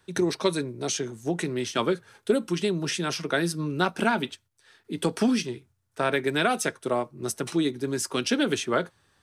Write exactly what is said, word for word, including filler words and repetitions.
mikrouszkodzeń naszych włókien mięśniowych, które później musi nasz organizm naprawić. I to później ta regeneracja, która następuje, gdy my skończymy wysiłek,